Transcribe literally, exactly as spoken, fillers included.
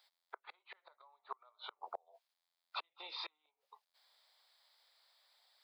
The Patriots are going to another Super Bowl. T T C,